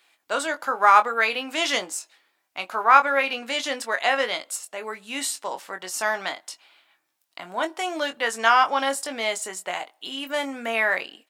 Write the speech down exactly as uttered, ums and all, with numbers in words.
Those are corroborating visions. And corroborating visions were evidence. They were useful for discernment. And one thing Luke does not want us to miss is that even Mary,